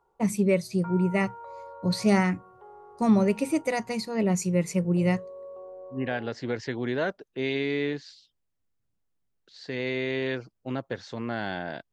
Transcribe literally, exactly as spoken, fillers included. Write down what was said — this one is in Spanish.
la ciberseguridad? O sea, ¿cómo? ¿De qué se trata eso de la ciberseguridad? Mira, la ciberseguridad es ser una persona